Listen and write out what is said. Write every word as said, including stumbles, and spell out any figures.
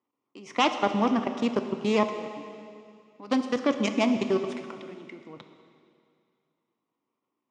и искать, возможно, какие-то другие ответы. Вот он тебе скажет: нет, я не видел русских, которые не пьют водку.